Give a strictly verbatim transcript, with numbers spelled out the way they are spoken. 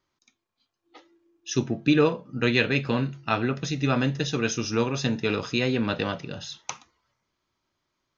Su pupilo, Roger Bacon, habló positivamente sobre sus logros en teología y en matemáticas.